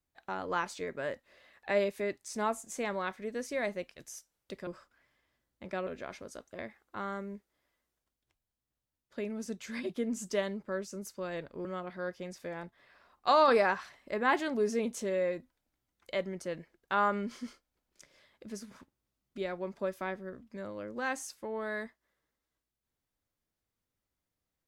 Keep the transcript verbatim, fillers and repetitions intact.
uh, last year, but I, if it's not Sam Lafferty this year, I think it's Dakota. And God, Joshua's up there. Um, plane was a Dragon's Den person's plane. Oh, I'm not a Hurricanes fan. Oh yeah, imagine losing to Edmonton. Um, if it's yeah one point five mil or less for